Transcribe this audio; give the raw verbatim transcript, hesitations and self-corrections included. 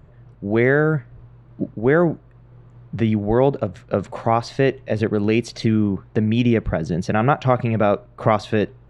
where where the world of, of CrossFit as it relates to the media presence, and I'm not talking about CrossFit